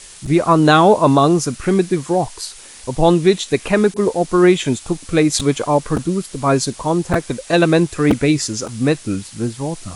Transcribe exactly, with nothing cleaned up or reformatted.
We are now among the primitive rocks, upon which the chemical operations took place which are produced by the contact of elementary bases of metals with water.